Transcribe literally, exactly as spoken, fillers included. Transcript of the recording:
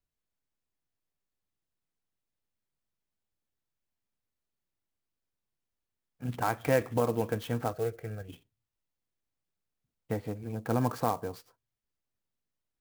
انت عكاك برضه، ما كانش ينفع تقول الكلمة دي. يا كده كلامك صعب يا اسطى.